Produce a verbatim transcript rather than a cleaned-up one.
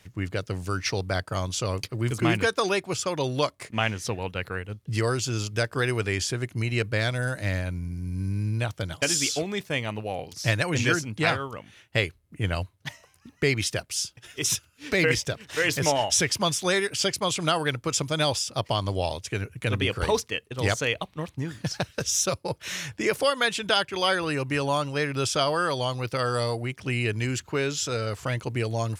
we've got the virtual background. So we've, we've got the Lake Wissota look. Mine is so well decorated. Yours is decorated with a Civic Media banner and nothing else. That is the only thing on the walls. And that was in your this entire yeah. room. Hey, you know, baby steps. It's baby very, steps. Very small. It's six months later, six months from now, we're going to put something else up on the wall. It's going to going to be, be a great. Post-it. It'll yep. say Up North News. So the aforementioned Doctor Lyerly will be along later this hour, along with our uh, weekly uh, news quiz. Uh, Frank will be along